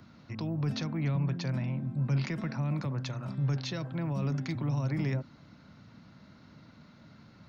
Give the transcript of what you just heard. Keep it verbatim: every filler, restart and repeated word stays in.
तो वो बच्चा कोई आम बच्चा नहीं बल्कि पठान का बच्चा था। बच्चे अपने वालिद की कुल्हाड़ी ले